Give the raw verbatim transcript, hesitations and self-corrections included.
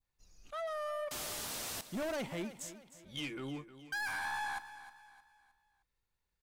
Hello! You know what I hate? You.